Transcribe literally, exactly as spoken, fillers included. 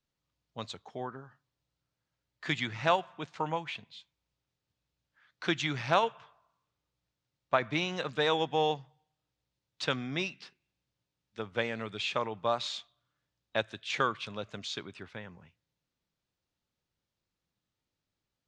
once a quarter? Could you help with promotions? Could you help by being available to meet the van or the shuttle bus at the church and let them sit with your family?